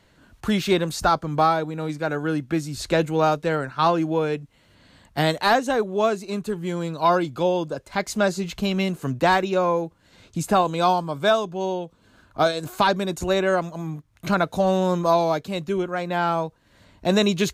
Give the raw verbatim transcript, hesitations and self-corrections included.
Appreciate him stopping by. We know he's got a really busy schedule out there in Hollywood. And as I was interviewing Ari Gold, a text message came in from Daddy-O. He's telling me, oh, I'm available. Uh, and five minutes later, I'm, I'm trying to call him. Oh, I can't do it right now. And then he just